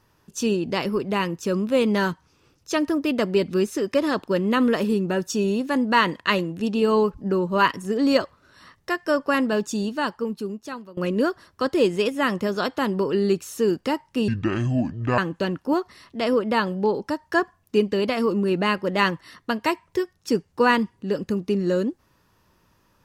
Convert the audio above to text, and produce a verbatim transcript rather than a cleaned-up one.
chỉ đại hội đảng chấm vê en. Trang thông tin đặc biệt với sự kết hợp của năm loại hình báo chí, văn bản, ảnh, video, đồ họa, dữ liệu. Các cơ quan báo chí và công chúng trong và ngoài nước có thể dễ dàng theo dõi toàn bộ lịch sử các kỳ đại hội đảng toàn quốc, đại hội đảng bộ các cấp, tiến tới đại hội mười ba của Đảng bằng cách thức trực quan, lượng thông tin lớn.